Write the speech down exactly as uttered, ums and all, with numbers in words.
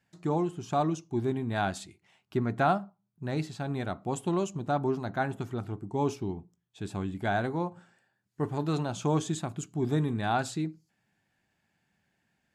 και όλους τους άλλους που δεν είναι άσοι. Και μετά να είσαι σαν ιεραπόστολος, μετά μπορείς να κάνεις το φιλανθρωπικό σου σε εισαγωγικά έργο, προσπαθώντας να σώσεις αυτούς που δεν είναι άσοι.